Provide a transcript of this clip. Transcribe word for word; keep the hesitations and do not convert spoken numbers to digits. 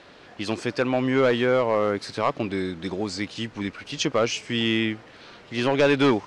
ils ont fait tellement mieux ailleurs, euh, et cetera, contre des, des grosses équipes ou des plus petites, je sais pas, je suis... ils ont regardé de haut.